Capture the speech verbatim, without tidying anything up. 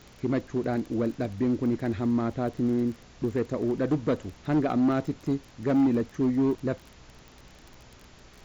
himachuudhaan wal dhabbiin kun kan hammaataatiin dhufe ta'uudha dubbatu hanga ammaatitti gamni lachuuyyuu